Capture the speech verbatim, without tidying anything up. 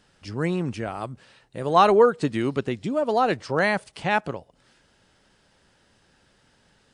dream job. They have a lot of work to do, but they do have a lot of draft capital.